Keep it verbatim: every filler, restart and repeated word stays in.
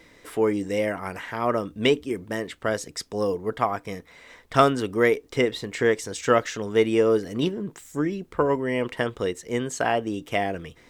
for you there on how to make your bench press explode. We're talking tons of great tips and tricks, instructional videos, and even free program templates inside the academy.